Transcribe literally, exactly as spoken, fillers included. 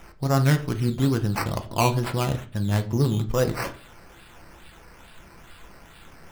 What on earth would he do with himself all his life in that gloomy place?